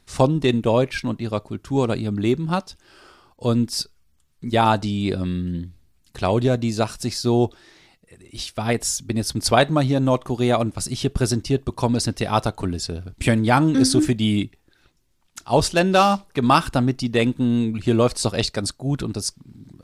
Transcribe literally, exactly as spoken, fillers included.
von den Deutschen und ihrer Kultur oder ihrem Leben hat. Und ja, die ähm, Claudia, die sagt sich so, ich war jetzt, bin jetzt zum zweiten Mal hier in Nordkorea und was ich hier präsentiert bekomme, ist eine Theaterkulisse. Pjöngjang mhm. ist so für die Ausländer gemacht, damit die denken, hier läuft es doch echt ganz gut und das